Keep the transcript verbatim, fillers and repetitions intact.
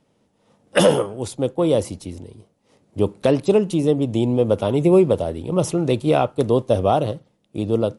उसमें कोई ऐसी चीज़ नहीं है। जो कल्चरल चीज़ें भी दीन में बतानी थी वही बता दी हैं। मसलन देखिए, आपके दो त्यौहार हैं, ईद उल